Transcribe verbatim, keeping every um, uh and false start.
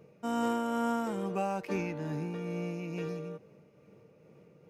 बाकी नहीं